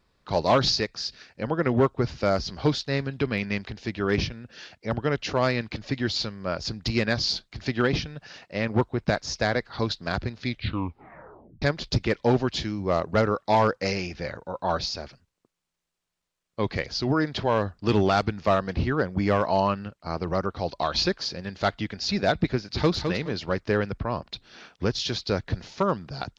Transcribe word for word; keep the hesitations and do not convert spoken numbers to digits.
called R six, and we're going to work with uh, some host name and domain name configuration, and we're going to try and configure some uh, some D N S configuration and work with that static host mapping feature. Attempt to get over to uh, router R A there, or R seven. Okay, so we're into our little lab environment here, and we are on uh, the router called R six, and in fact you can see that because its host name is right there in the prompt. Let's just uh, confirm that